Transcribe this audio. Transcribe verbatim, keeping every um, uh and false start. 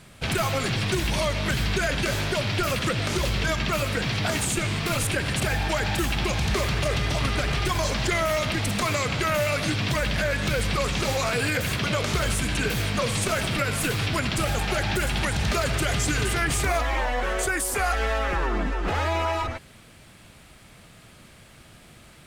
Dominant, new urban, there yeah, no relevant, no irrelevant, ancient, better skate, skate way too the earth, I'm like, come on girl, get your fun out girl, you break A-list, no show out here, but no basic shit, no sex plan shit, when you turn the back bitch with latex shit, say shot, say shot.